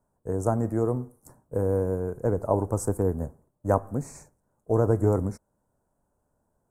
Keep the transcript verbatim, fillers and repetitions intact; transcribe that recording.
E, zannediyorum e, evet Avrupa seferini yapmış, orada görmüş.